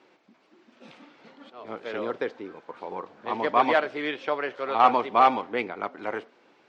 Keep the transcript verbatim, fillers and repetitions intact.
No, señor, señor testigo, por favor. Vamos, ¿Es que vamos. Podía recibir sobres con otros Vamos, tipos? vamos, venga. La, la,